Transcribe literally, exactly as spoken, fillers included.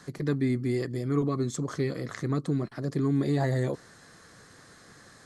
كده بي بي بيعملوا بقى، بينسبوا خي- خيماتهم والحاجات اللي هم ايه هيهيئوا